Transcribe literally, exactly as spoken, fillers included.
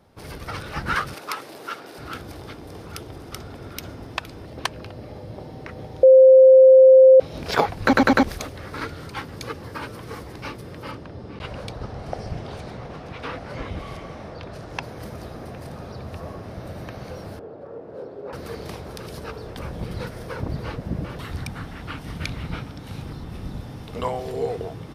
Let's go. Come, come, come, come. No.